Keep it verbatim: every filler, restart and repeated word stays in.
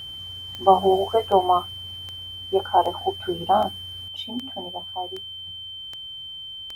با حقوق دو ماه یه کار خوب تو ایران چی میتونی بخری؟